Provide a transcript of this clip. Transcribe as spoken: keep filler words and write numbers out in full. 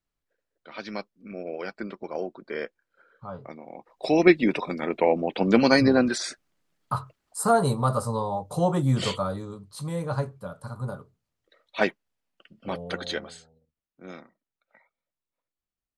が始まっ、もうやってるとこが多くて、はい。あの、神戸牛とかになるともうとんでもない値段です。あ、さらにまたその、神戸牛とかいう地名が入ったら高くなる。はい。全く違います。おー。うん。